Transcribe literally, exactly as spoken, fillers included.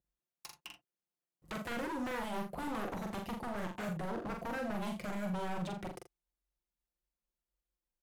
Mabũrũri maya kwĩna ũhotekeku wa andũ gũkorwo magĩikara thĩ ya Jupita.